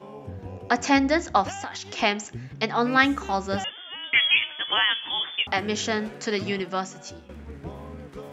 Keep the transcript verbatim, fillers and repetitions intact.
Attendance of such camps and online courses admission to the university.